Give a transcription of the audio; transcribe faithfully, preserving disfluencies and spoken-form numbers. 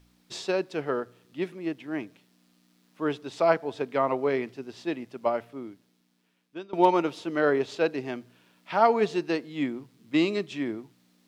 said to her, "Give me a drink," for his disciples had gone away into the city to buy food. Then the woman of Samaria said to him, "How is it that you, being a Jew,